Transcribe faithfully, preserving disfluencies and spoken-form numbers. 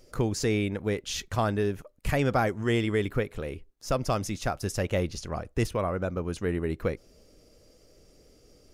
cool scene which kind of came about really, really quickly. Sometimes these chapters take ages to write. This one I remember was really, really quick.